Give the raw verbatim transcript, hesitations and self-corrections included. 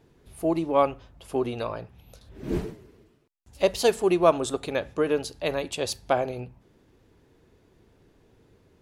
forty-one to forty-nine. Episode forty-one was looking at Britain's N H S banning